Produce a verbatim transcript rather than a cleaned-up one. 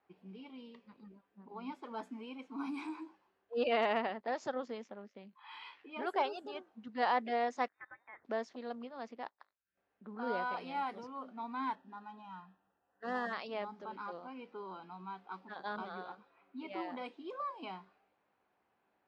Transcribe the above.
Sendiri, Mhm mhm. pokoknya serba sendiri semuanya. Iya, tapi seru sih seru sih. Iya, Dulu seru kayaknya dia seru. juga ada bahas film gitu nggak sih, Kak? Dulu ya Eee, kayaknya, iya dulu maksudnya Nomad namanya. Non Nah, iya betul nonton betul. apa gitu, Nomad Aku Heeh Suka heeh. juga. Iya tuh Iya. udah hilang ya?